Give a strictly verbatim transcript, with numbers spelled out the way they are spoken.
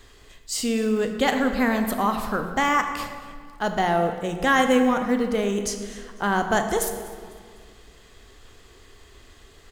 to get her parents off her back about a guy they want her to date. Uh, but this